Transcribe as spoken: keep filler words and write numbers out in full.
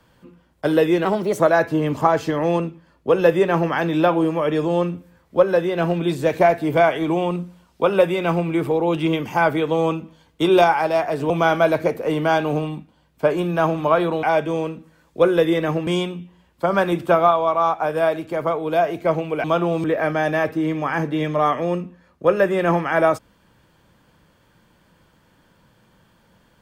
الذين هم في صلاتهم خاشعون والذين هم عن اللغو معرضون والذين هم للزكاة فاعلون والذين هم لفروجهم حافظون إلا على أزواجهم ما ملكت أيمانهم فإنهم غير عادون والذين هم مين فمن ابتغى وراء ذلك فأولئك هم العملون لأماناتهم وعهدهم راعون والذين هم على